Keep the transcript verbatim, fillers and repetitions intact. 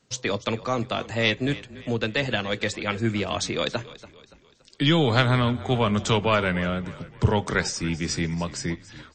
ottanut kantaa, että hei, että nyt muuten tehdään oikeasti ihan hyviä asioita. Juu, hänhän on kuvannut Joe Bidenia progressiivisimmaksi